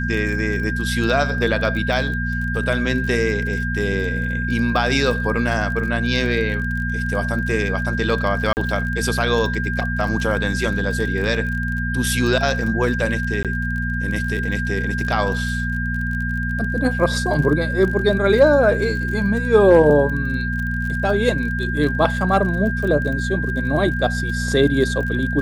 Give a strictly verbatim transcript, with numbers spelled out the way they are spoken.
de, de, de tu ciudad, de la capital, totalmente este, invadidos por una, por una nieve este, bastante, bastante loca. Te va a gustar. Eso es algo que te capta mucho la atención de la serie, ver tu ciudad envuelta en este, en este, en este, en este caos. Tenés razón, porque, porque en realidad es, es medio... Está bien, va a llamar mucho la atención porque no hay casi series o películas